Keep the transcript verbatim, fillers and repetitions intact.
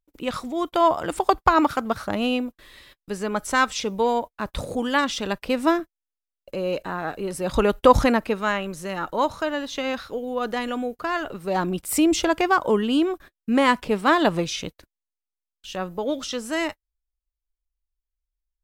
יחוו אותו לפחות פעם אחת בחיים, וזה מצב שבו התחולה של הקיבה, זה יכול להיות תוכן הקיבה, אם זה האוכל שהוא עדיין לא מעוקל, והמיצים של הקיבה עולים מהקיבה לוושת. עכשיו, ברור שזה